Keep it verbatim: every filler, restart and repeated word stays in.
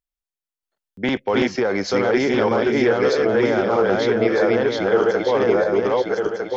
Bi polizia gizonari lomategiak umea nola nire bidearen erortzeko